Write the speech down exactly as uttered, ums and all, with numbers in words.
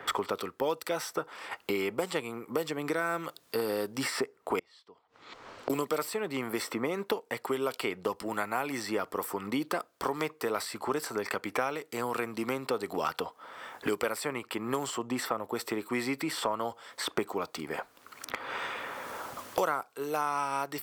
ascoltato il podcast, e Benjamin, Benjamin Graham eh, disse questo: un'operazione di investimento è quella che, dopo un'analisi approfondita, promette la sicurezza del capitale e un rendimento adeguato. Le operazioni che non soddisfano questi requisiti sono speculative. Ora, la,